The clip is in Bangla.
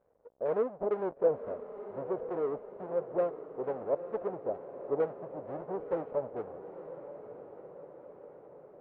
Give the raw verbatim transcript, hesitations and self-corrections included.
অনেক ধরনের ক্যান্সার, বিশেষ করে অস্থিমজ্জা এবং রক্তকণিকা এবং কিছু দীর্ঘস্থায়ী সংক্রমণ।